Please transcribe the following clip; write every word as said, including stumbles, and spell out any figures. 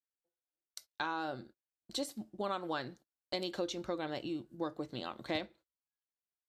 um, just one-on-one, any coaching program that you work with me on. Okay.